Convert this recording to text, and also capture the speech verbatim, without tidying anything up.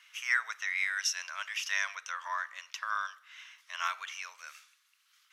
hear with their ears and understand with their heart and turn, and I would heal them.